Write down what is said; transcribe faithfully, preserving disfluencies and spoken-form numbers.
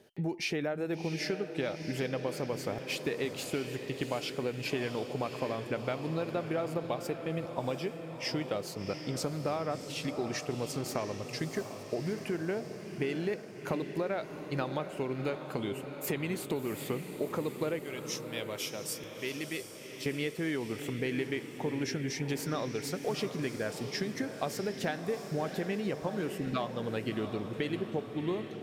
Bu şeylerde de konuşuyorduk ya, üzerine basa basa. İşte Ekşi Sözlük'teki başkalarının şeylerini okumak falan filan. Ben bunlardan biraz da bahsetmemin amacı şuydu aslında. İnsanın daha rahat kişilik oluşturmasını sağlamak. Çünkü öbür türlü belli kalıplara inanmak zorunda kalıyorsun. Feminist olursun, o kalıplara göre düşünmeye başlarsın. Belli bir cemiyete üye olursun, belli bir kuruluşun düşüncesini alırsın, o şekilde gidersin. Çünkü aslında kendi muhakemeni yapamıyorsun da anlamına geliyordur. Belli bir topluluğun